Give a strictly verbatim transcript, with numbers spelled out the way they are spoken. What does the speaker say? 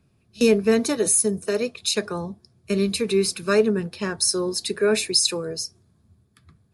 He invented a synthetic chicle and introduced vitamin capsules to grocery stores.